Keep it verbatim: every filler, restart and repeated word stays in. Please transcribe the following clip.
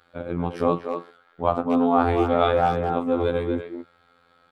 الماتشات، واعتقد إن هو هيبقى يعني من أفضل المدربين.